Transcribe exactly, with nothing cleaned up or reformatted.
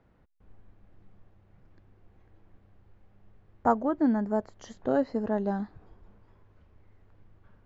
погода на двадцать шестое февраля